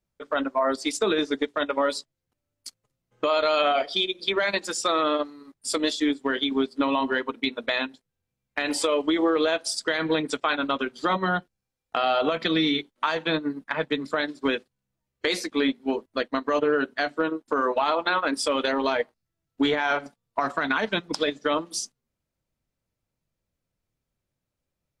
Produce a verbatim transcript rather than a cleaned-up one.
good friend of ours. He still is a good friend of ours. But uh, he, he ran into some, some issues where he was no longer able to be in the band. And so we were left scrambling to find another drummer. Uh, luckily, Ivan had been friends with basically, well, like my brother Efren for a while now. And so they were like, we have our friend Ivan who plays drums.